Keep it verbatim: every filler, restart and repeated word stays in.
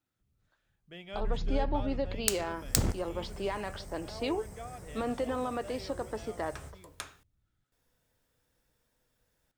El bestiar boví de cria i el bestiar en extensiu mantenen la mateixa capacitat.